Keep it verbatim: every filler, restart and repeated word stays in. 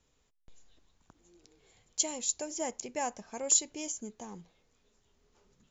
чай что взять ребята хорошие песни там